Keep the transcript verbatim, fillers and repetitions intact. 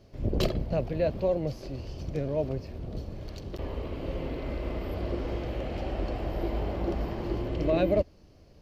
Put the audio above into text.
Та, бля, тормоз не робить. Вайбер.